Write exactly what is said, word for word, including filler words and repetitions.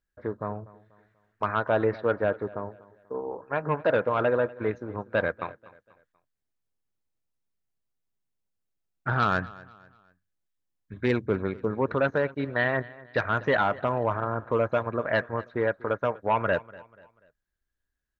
चुका हूँ, महाकालेश्वर जा चुका हूँ। तो मैं घूमता रहता हूँ, अलग अलग प्लेसेस घूमता रहता हूँ। हाँ बिल्कुल बिल्कुल, वो थोड़ा सा है कि मैं जहाँ से आता हूँ वहाँ थोड़ा सा मतलब एटमोसफियर थोड़ा सा वार्म रहता है।